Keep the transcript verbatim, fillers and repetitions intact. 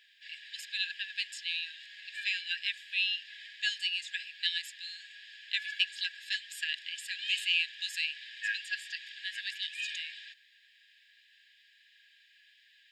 Possibly I've never been to New York. You feel like every building is recognisable. Everything's like a film set. It's so busy and buzzy. It's fantastic. And there's always lots to do.